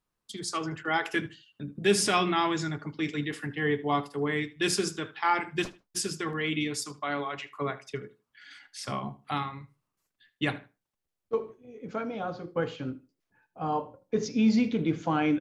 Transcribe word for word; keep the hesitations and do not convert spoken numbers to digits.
two cells interacted. And this cell now is in a completely different area, it walked away. This is the pattern, this, this is the radius of biological activity. So, um, yeah. So if I may ask a question, uh, it's easy to define